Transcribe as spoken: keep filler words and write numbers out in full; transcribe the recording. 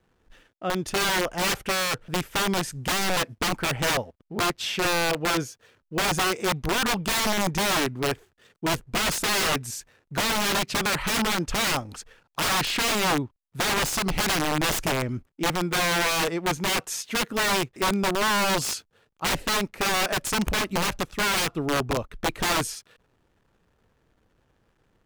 until after the famous game at Bunker Hill, which uh, was was a, a brutal game indeed, with with both sides going at each other hammer and tongs. I assure you, there was some hitting in this game, even though uh, it was not strictly in the rules. I think uh, at some point you have to throw out the rule book, because